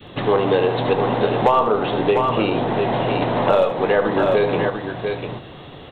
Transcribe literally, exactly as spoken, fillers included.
twenty minutes, but the thermometer is the big key uh, whenever you're cooking. Whenever you're cooking.